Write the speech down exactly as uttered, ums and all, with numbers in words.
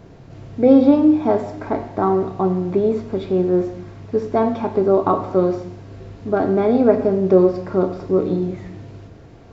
Beijing has cracked down on these purchases to stem capital outflows but many reckon those curbs will ease